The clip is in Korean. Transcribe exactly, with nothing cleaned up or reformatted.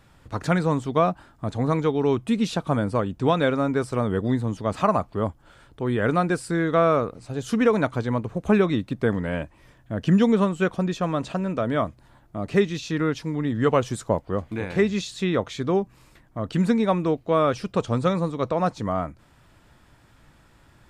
박찬희 선수가 정상적으로 뛰기 시작하면서 이 드완 에르난데스라는 외국인 선수가 살아났고요. 또 이 에르난데스가 사실 수비력은 약하지만 또 폭발력이 있기 때문에 김종규 선수의 컨디션만 찾는다면 케이지씨를 충분히 위협할 수 있을 것 같고요. 네. 케이지씨 역시도 김승기 감독과 슈터 전성현 선수가 떠났지만